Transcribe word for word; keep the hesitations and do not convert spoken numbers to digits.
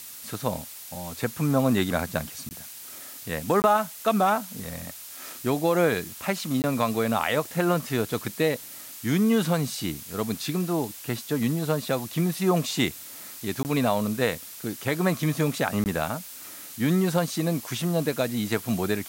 있어서 어, 제품명은 얘기를 하지 않겠습니다. 예, 뭘 봐? 깜봐. 예, 요거를 팔십이 년 광고에는 아역 탤런트였죠. 그때 윤유선 씨, 여러분 지금도 계시죠? 윤유선 씨하고 김수용 씨, 예, 두 분이 나오는데 그 개그맨 김수용 씨 아닙니다. 윤유선 씨는 구십 년대까지 이 제품 모델을